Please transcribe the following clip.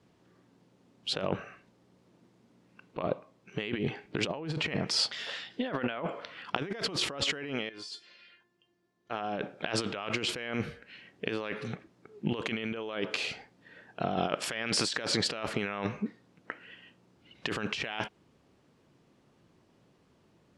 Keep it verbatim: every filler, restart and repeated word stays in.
So, but maybe. There's always a chance. You never know. I think that's what's frustrating is, uh, as a Dodgers fan, is like looking into like uh, fans discussing stuff, you know, different chat.